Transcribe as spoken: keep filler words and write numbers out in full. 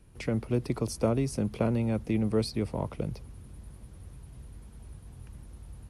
in Political Studies and Planning at the University of Auckland.